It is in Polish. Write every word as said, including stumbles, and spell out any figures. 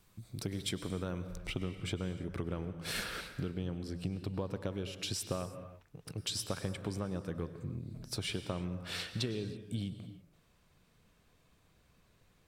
Tak jak ci opowiadałem, przed posiadaniem tego programu do robienia muzyki, no to była taka, wiesz, czysta, czysta chęć poznania tego, co się tam dzieje i